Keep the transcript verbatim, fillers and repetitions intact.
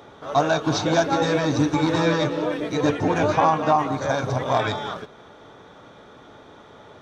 अल्लाह को सेहत देवे, जिंदगी देवे, ये पूरे खानदान की खैर फरमावे।